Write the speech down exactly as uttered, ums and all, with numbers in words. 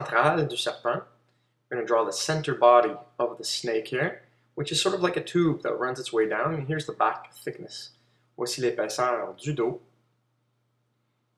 centrale du serpent. We're going to draw the center body of the snake here, which is sort of like a tube that runs its way down, and here's the back thickness. Voici l'épaisseur du dos.